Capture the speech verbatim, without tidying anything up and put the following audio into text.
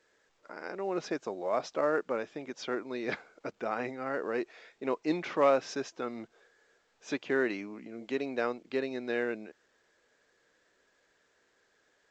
I don't want to say it's a lost art, but I think it's certainly a, a dying art, right? You know, intra-system security, you know, getting down, getting in there and